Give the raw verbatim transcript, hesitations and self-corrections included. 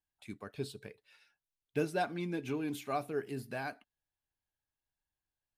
to participate. Does that mean that Julian Strawther is that